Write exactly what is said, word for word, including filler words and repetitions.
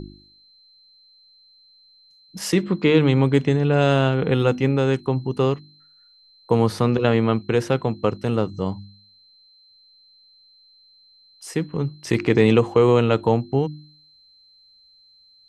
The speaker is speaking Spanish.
Sí, porque es el mismo que tiene la, en la tienda del computador, como son de la misma empresa, comparten las dos. Sí, pues, si es que tenéis los juegos en la compu,